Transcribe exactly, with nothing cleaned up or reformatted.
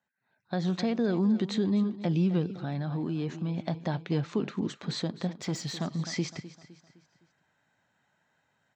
Resultatet er uden betydning. Alligevel regner H I F med, at der bliver fuldt hus på søndag til sæsonens sidste.